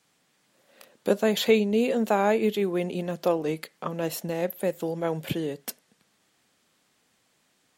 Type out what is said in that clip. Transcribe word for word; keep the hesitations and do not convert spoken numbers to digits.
Byddai rheiny yn dda i rywun i Nadolig a wnaeth neb feddwl mewn pryd.